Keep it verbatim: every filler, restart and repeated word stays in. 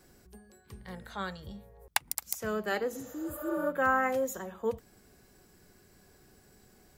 and Connie. So that is it, guys. I hope